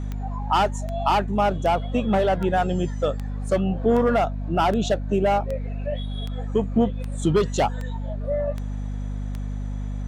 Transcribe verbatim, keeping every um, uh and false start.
आज आठ मार्च जागतिक महिला दिनानिमित्त संपूर्ण नारी शक्तीला खूप खूप शुभेच्छा।